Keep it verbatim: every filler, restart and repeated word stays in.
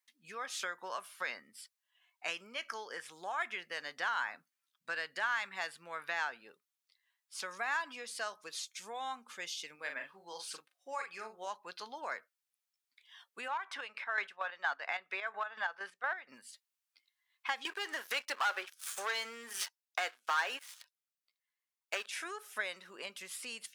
your circle of friends. A nickel is larger than a dime, but a dime has more value. Surround yourself with strong Christian women who will support your walk with the Lord. We are to encourage one another and bear one another's burdens. Have you been the victim of a friend's advice? A true friend who intercedes for